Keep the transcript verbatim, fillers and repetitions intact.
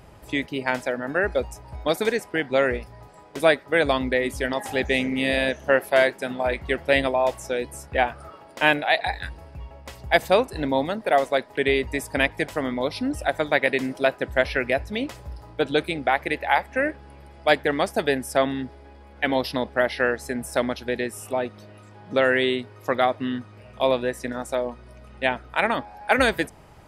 few key hands I remember, but most of it is pretty blurry. It's like very long days, you're not sleeping uh, perfect, and like you're playing a lot, so it's, yeah. And I, I, I felt in the moment that I was like pretty disconnected from emotions. I felt like I didn't let the pressure get to me, but looking back at it after, like there must have been some emotional pressure since so much of it is like blurry, forgotten, all of this, you know, so yeah, I don't know. I don't know if it's